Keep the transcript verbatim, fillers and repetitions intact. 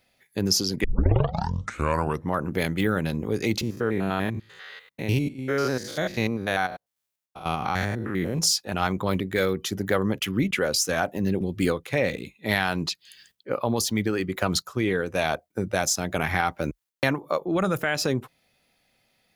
and this isn't good, with Martin Van Buren, and with eighteen thirty-nine, and he was expecting that uh, I have a grievance, and I'm going to go to the government to redress that, and then it will be okay. And it almost immediately becomes clear that that's not going to happen. And one of the fascinating